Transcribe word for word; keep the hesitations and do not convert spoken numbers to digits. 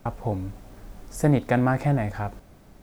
ครับผมสนิทกันมากแค่ไหนครับ